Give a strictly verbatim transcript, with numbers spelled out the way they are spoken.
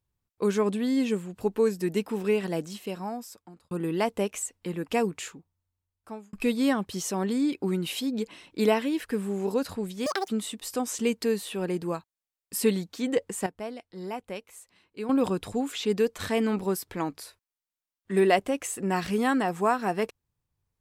Aujourd'hui, je vous propose de découvrir la différence entre le latex et le caoutchouc. Quand vous cueillez un pissenlit ou une figue, il arrive que vous vous retrouviez avec une substance laiteuse sur les doigts. Ce liquide s'appelle latex et on le retrouve chez de très nombreuses plantes. Le latex n'a rien à voir avec